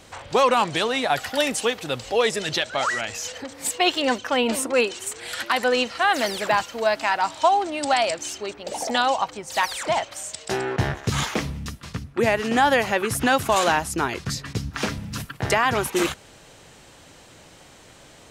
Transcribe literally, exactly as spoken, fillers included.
Well done, Billy. A clean sweep to the boys in the jet boat race. Speaking of clean sweeps, I believe Herman's about to work out a whole new way of sweeping snow off his back steps. We had another heavy snowfall last night. Dad wants me to